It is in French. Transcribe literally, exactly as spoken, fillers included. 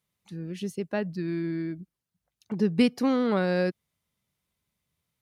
de je sais pas, de, de béton... Euh...